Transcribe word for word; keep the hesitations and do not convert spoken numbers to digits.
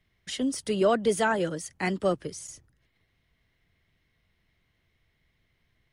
to your desires and purpose.